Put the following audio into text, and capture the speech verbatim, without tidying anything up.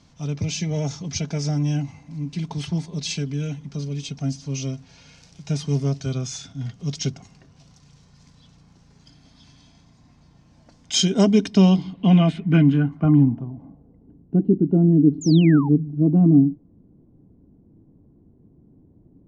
ale prosiła o przekazanie kilku słów od siebie i pozwolicie Państwo, że te słowa teraz odczytam. Czy aby kto o nas będzie pamiętał? Takie pytanie we wspomnieniach zadano